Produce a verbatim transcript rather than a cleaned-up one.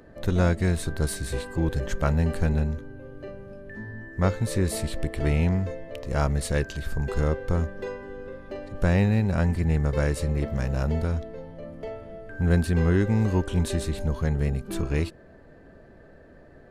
der Lage, sodass Sie sich gut entspannen können. Machen Sie es sich bequem, die Arme seitlich vom Körper, die Beine in angenehmer Weise nebeneinander, und wenn Sie mögen, ruckeln Sie sich noch ein wenig zurecht